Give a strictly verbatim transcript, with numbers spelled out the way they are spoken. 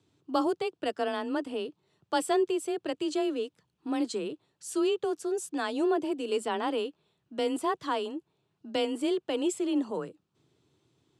बहुतेक प्रकरणांमध्ये, पसंतीचे प्रतिजैविक म्हणजे सुई टोचून स्नायूमध्ये दिले जाणारे बेन्झाथाईन बेन्झिलपेनिसिलिन होय.